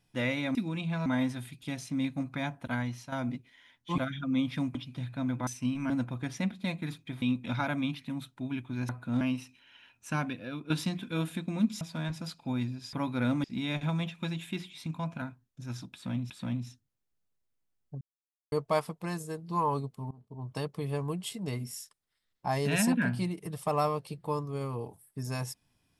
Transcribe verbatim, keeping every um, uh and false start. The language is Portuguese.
ideia segura em relação, mas eu fiquei assim meio com o pé atrás, sabe? Tirar realmente um de intercâmbio para cima, né? Porque sempre tem aqueles, privi- raramente tem uns públicos bacanas, sabe? Eu, eu sinto, eu fico muito em relação a essas coisas, programas, e é realmente coisa difícil de se encontrar, essas opções, opções. Meu pai foi presidente de uma O N G por, um- por um tempo e já é muito chinês. Aí ele sempre Era? queria, ele falava que quando eu fizesse